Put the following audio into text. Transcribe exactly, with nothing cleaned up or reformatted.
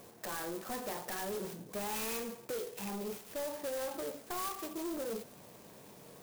curry, because their curry is damn thick and it's so flavorful, it's so freaking good.